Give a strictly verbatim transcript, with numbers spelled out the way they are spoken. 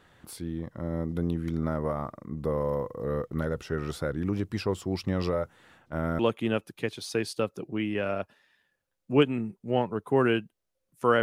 Denis Villeneuve'a do najlepszej reżyserii. Ludzie piszą słusznie, że lucky enough to catch us say stuff that we uh, wouldn't want recorded